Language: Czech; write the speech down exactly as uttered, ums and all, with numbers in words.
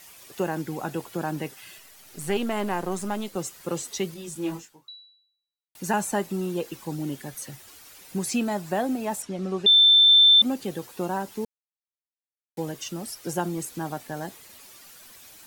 doktorandů a doktorandek, zejména rozmanitost prostředí, z něhož zásadní je i komunikace. Musíme velmi jasně mluvit o hodnotě doktorátu, společnost, zaměstnavatele